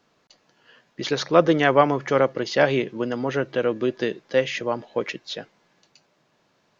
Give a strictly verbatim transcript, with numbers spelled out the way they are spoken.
Після складення вами вчора присяги ви не можете робити те, що вам хочеться.